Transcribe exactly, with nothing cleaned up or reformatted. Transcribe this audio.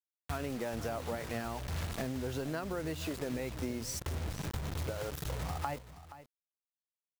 hunting guns out right now, and there's a number of issues that make these uh, I